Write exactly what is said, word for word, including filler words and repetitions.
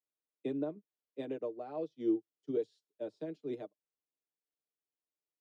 in them, and it allows you to es- essentially have